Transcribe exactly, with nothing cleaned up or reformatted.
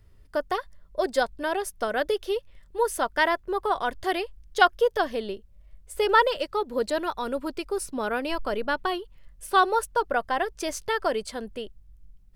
କତା ଓ ଯତ୍ନର ସ୍ତର ଦେଖି ମୁଁ ସକାରାତ୍ମକ ଅର୍ଥରେ ଚକିତ ହେଲି। ସେମାନେ ଏକ ଭୋଜନ ଅନୁଭୂତିକୁ ସ୍ମରଣୀୟ କରିବା ପାଇଁ ସମସ୍ତ ପ୍ରକାର ଚେଷ୍ଟା କରିଛନ୍ତି।